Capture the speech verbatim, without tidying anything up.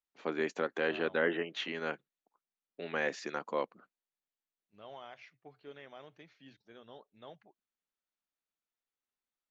fazer a estratégia não. da Argentina com o Messi na Copa? Não acho, porque o Neymar não tem físico, entendeu? Não, não,